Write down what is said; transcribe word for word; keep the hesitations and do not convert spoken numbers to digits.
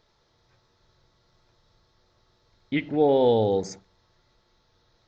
equals